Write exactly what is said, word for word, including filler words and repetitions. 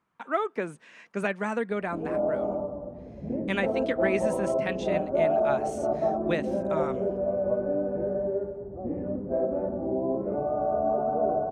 road because because I'd rather go down that road. And I think it raises this tension in us with um,